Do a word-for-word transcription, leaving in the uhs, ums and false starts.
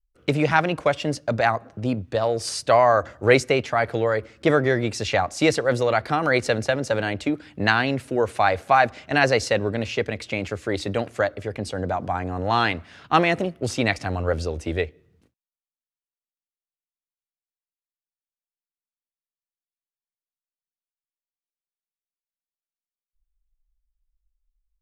If you have any questions about the Bell Star Race Day Tricolore, give our Gear Geeks a shout. See us at Revzilla dot com or eight seven seven, seven nine two, nine four five five. And as I said, we're going to ship and exchange for free, so don't fret if you're concerned about buying online. I'm Anthony. We'll see you next time on Revzilla T V.